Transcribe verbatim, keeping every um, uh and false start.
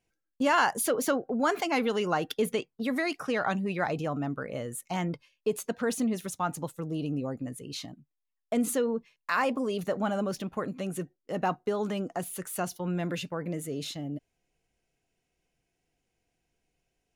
Yeah. So so one thing I really like is that you're very clear on who your ideal member is. And it's the person who's responsible for leading the organization. And so I believe that one of the most important things of, about building a successful membership organization